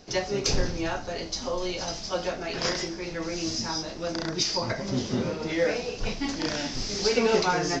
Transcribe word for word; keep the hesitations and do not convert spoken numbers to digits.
Definitely turned me up, but it totally uh, plugged up my ears and created a ringing sound that wasn't there before. Great. Yeah. Way to go, Martin.